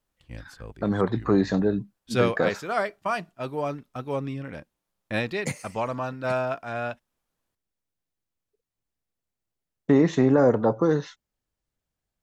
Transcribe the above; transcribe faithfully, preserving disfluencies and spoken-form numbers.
can't sell these. La mejor disposición del. So del I said, all right, fine. I'll go on. I'll go on the internet, and I did. I bought them on. Uh, uh... Sí, sí, la verdad, pues